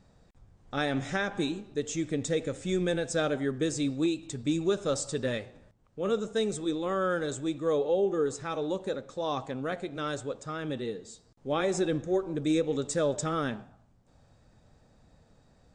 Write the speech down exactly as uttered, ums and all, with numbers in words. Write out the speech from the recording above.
I am happy that you can take a few minutes out of your busy week to be with us today. One of the things we learn as we grow older is how to look at a clock and recognize what time it is. Why is it important to be able to tell time?